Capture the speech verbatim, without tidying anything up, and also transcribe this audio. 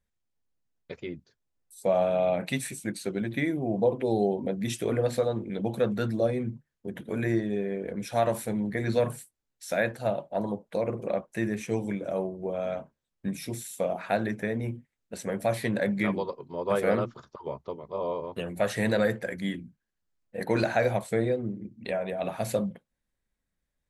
اكيد. فاكيد في فلكسبيليتي. وبرضه ما تجيش تقول لي مثلا ان بكره الديدلاين وانت تقول لي مش هعرف، جالي ظرف، ساعتها انا مضطر ابتدي شغل او آه، نشوف حل تاني. بس ما ينفعش لا، نأجله. موضوع الموضوع انت يبقى فاهم؟ نفخ طبعا طبعا. اه اه آه. يعني ما ينفعش هنا بقى التأجيل. يعني كل حاجة حرفيا يعني على حسب